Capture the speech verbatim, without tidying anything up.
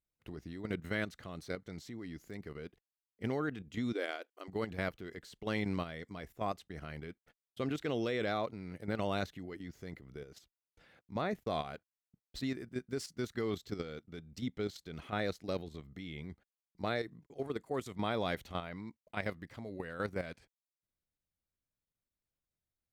with you, an advanced concept, and see what you think of it. In order to do that, I'm going to have to explain my, my thoughts behind it. So I'm just going to lay it out, and, and then I'll ask you what you think of this. My thought, see, th- this this goes to the, the deepest and highest levels of being. My over the course of my lifetime, I have become aware that